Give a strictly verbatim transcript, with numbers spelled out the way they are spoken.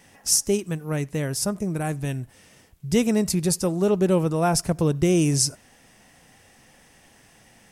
statement right there is something that I've been digging into just a little bit over the last couple of days.